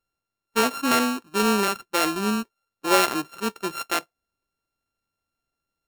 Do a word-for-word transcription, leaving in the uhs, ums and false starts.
Hoffmann ging nach Berlin, wo er am Friedrichstadt